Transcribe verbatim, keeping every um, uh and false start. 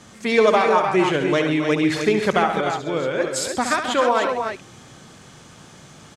feel about that vision when you when you think about those words? Perhaps you're like,